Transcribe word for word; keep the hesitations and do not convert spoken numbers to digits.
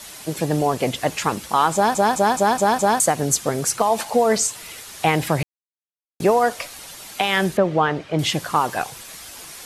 for the mortgage at Trump Plaza, Seven Springs Golf Course, and for York, and the one in Chicago.